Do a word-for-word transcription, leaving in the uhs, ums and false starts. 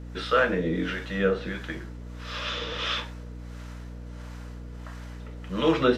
Писания и жития святых. Нужно